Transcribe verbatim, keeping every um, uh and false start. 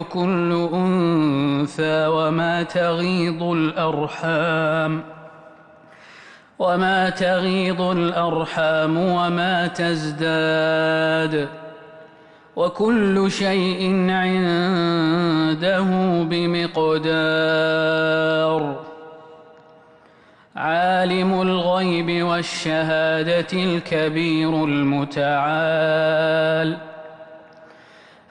كل أنثى وما تغيض الأرحام وما تغيض الأرحام وما تزداد وكل شيء عنده بمقدار عالم الغيب والشهادة الكبير المتعال